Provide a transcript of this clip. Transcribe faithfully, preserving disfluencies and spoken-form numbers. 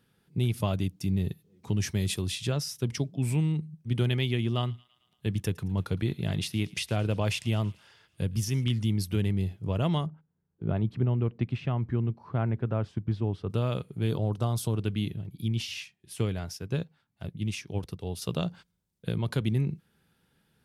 ne ifade ettiğini konuşmaya çalışacağız. Tabii çok uzun bir döneme yayılan bir takım Maccabi. Yani işte yetmişlerde başlayan bizim bildiğimiz dönemi var ama yani iki bin on dörtteki şampiyonluk her ne kadar sürpriz olsa da ve oradan sonra da bir yani iniş söylense de, yani iniş ortada olsa da Maccabi'nin